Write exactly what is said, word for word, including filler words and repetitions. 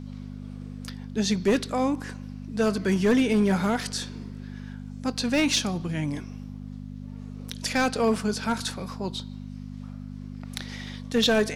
Dus ik bid ook dat het bij jullie in je hart wat teweeg zal brengen. Het gaat over het hart van God. Het is uit